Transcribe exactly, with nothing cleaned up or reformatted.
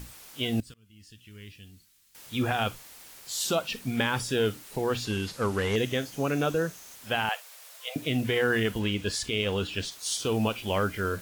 in some of these situations, you have such massive forces arrayed against one another that in- invariably the scale is just so much larger